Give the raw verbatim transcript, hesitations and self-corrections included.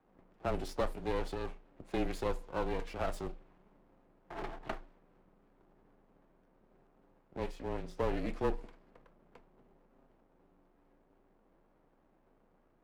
kind of just left it there, so save yourself all the extra hassle. Next, you want to install your eCloak.